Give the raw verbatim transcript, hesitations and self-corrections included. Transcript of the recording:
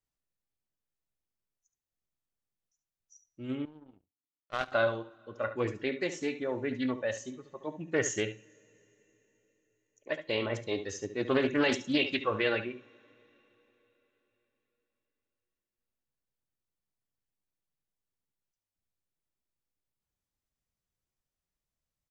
Hum. Ah, tá. ou- Outra coisa, tem P C que eu vendi meu P S cinco, eu só tô com P C. Mas tem, mas tem P C. Eu tô vendo aqui na Steam aqui, tô vendo aqui.